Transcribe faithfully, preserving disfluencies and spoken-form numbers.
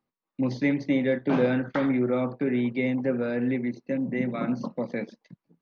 Muslims needed to learn from Europe to regain the worldly wisdom they once possessed.